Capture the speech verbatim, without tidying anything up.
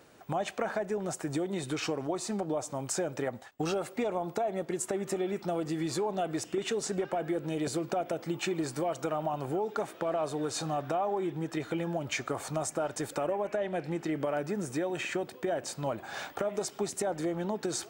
Матч проходил на стадионе «Сдюшор восемь» в областном центре. Уже в первом тайме представитель элитного дивизиона обеспечил себе победный результат. Отличились дважды Роман Волков, Паразу Лосинадао и Дмитрий Халимончиков. На старте второго тайма Дмитрий Бородин сделал счет пять ноль. Правда, спустя две минуты с